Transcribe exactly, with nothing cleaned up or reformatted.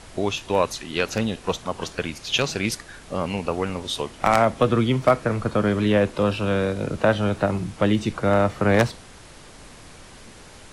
по ситуации и оценивать просто-напросто риск. Сейчас риск ну, довольно высокий. А по другим факторам, которые влияют тоже, та же там политика ФРС,